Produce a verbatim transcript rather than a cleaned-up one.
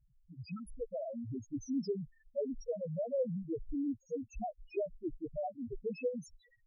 justifying his decision based on a memo he received from Chuck Justice Department officials